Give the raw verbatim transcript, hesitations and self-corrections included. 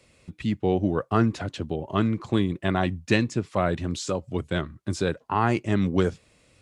people who were untouchable, unclean, and identified himself with them and said, I am with